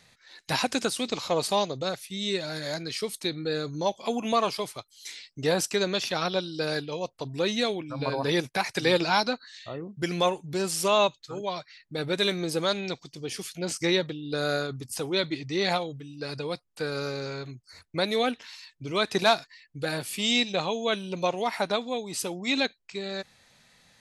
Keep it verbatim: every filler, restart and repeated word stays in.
ده حتى تسوية الخرسانة بقى في، أنا شفت م- موقع أول مرة أشوفها، جهاز كده ماشي على ال- اللي هو الطبلية ده واللي مروحه. هي تحت اللي هي مم. القاعدة. ايوه. بالمر... بالظبط أيوة. هو. ما بدل من زمان كنت بشوف الناس جاية بال... بتسويها بإيديها وبالأدوات آه، مانيوال. دلوقتي لا، بقى في اللي هو المروحة دوا ويسوي لك